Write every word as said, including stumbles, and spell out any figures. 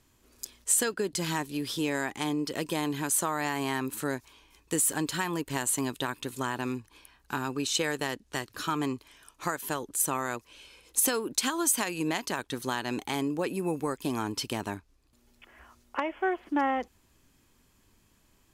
So good to have you here, and again, how sorry I am for this untimely passing of Doctor Vladim. Uh, we share that, that common heartfelt sorrow. So tell us how you met Doctor Vladim and what you were working on together. I first met